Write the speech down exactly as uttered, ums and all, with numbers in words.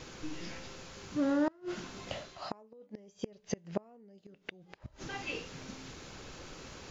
холодное сердце два на ютуб